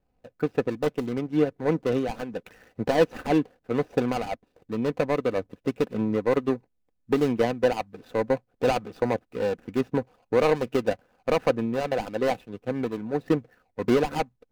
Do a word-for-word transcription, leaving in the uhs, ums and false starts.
قصه الباك اليمين ديت منتهيه عندك، انت عايز حل في نص الملعب، لان انت برضه لو تفتكر ان برضه بيلينجهام بيلعب باصابه بيلعب باصابه في جسمه، ورغم كده رفض انه يعمل عمليه عشان يكمل الموسم، وبيلعب